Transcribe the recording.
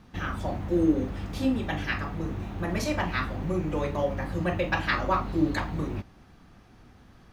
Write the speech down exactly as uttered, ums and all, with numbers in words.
ปัญหาของกูที่มีปัญหากับมึงมันไม่ใช่ปัญหาของมึงโดยตรงแต่คือมันเป็นปัญหาระหว่างกูกับมึง